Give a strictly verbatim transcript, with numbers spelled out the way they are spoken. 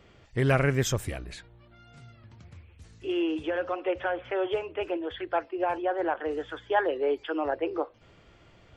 en las redes sociales. Y yo le contesto a ese oyente que no soy partidaria de las redes sociales, de hecho no la tengo.